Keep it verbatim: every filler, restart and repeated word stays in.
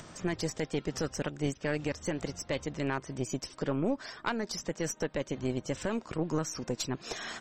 На частоте пятьсот сорок девять килогерц семь тридцать пять и двенадцать десять в Крыму, а на частоте сто пять и девять эф эм круглосуточно.